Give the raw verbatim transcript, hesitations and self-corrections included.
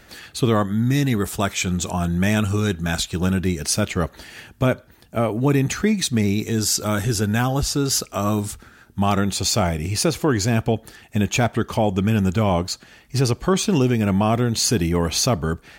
So there are many reflections on manhood, masculinity, et cetera. But uh, what intrigues me is uh, his analysis of modern society. He says, for example, in a chapter called The Men and the Dogs, he says, a person living in a modern city or a suburb